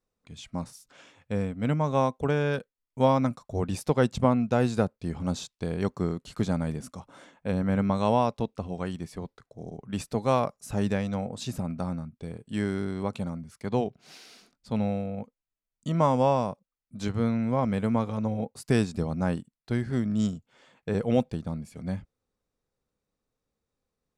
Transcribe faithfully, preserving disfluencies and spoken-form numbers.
お願いします。えーメルマガ、これはなんかこうリストが一番大事だっていう話ってよく聞くじゃないですか。えーメルマガは取った方がいいですよってこうリストが最大の資産だなんていうわけなんですけど、その今は自分はメルマガのステージではないというふうに、えー思っていたんですよね。